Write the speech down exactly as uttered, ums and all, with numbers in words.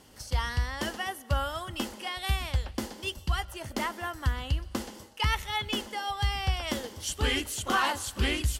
עכשיו אז בואו נתקרר, נקפוץ יחדיו למים, ככה נתעורר. שפריץ, שפרץ, שפריץ,